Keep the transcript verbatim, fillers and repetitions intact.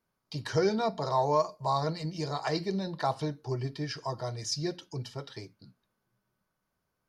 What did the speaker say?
Die Kölner Brauer waren in ihrer eigenen Gaffel politisch organisiert und vertreten.